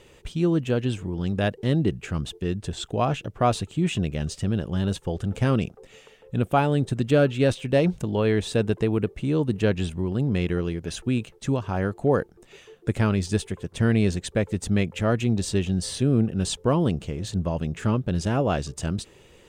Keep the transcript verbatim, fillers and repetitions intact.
appeal a judge's ruling that ended Trump's bid to squash a prosecution against him in Atlanta's Fulton County. In a filing to the judge yesterday, the lawyers said that they would appeal the judge's ruling made earlier this week to a higher court. The county's district attorney is expected to make charging decisions soon in a sprawling case involving Trump and his allies' attempts